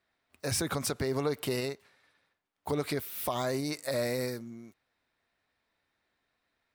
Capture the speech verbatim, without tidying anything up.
essere consapevole che quello che fai è